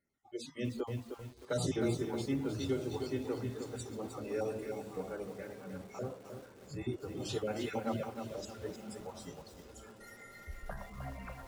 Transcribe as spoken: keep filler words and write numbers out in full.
crecimiento casi del veinte por ciento, dieciocho por ciento, mientras que las unidades que vamos a lograr en el mercado, ¿sí? Nos llevaría a una participación del quince por ciento.